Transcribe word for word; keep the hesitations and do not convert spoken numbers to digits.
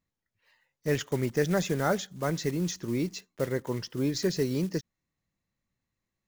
Els comitès nacionals van ser instruïts per reconstruir-se seguint